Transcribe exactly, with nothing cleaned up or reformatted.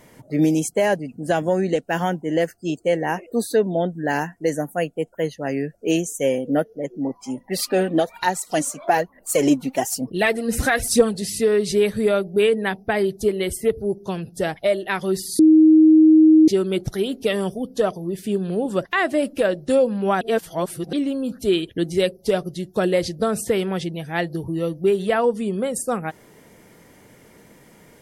du ministère. Nous avons eu les parents d'élèves qui étaient là. Tout ce monde-là, les enfants étaient très joyeux et c'est notre leitmotiv puisque notre axe principal, c'est l'éducation. L'administration du C E G Riogbe n'a pas été laissée pour compte. Elle a reçu géométrique, un routeur Wi-Fi Move avec deux mois d'offre illimitée. Le directeur du collège d'enseignement général de Riogbe, Yaovi Mensara,